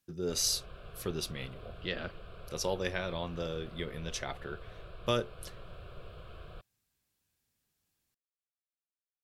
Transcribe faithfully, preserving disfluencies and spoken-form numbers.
this for this manual. Yeah, that's all they had on the you know in the chapter, but